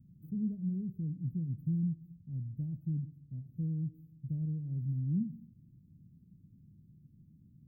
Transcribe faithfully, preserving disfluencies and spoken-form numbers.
So we got married, so instead of twin, I adopted uh, her daughter as my own.